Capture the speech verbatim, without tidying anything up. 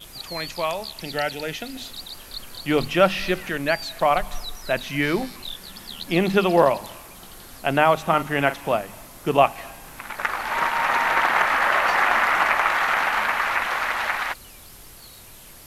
twenty twelve, congratulations. You have just shipped your next product, that's you, into the world. And now it's time for your next play. Good luck.